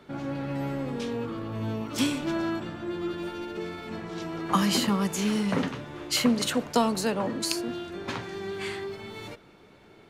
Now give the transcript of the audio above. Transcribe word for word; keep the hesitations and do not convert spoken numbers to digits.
Ay Şadi, şimdi çok daha güzel olmuşsun.